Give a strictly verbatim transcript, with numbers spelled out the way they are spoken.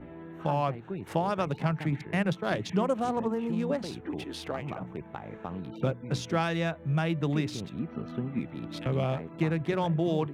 five, five other countries and Australia. It's not available in the U S, which is strange. But Australia made the list. So uh, get, a, get on board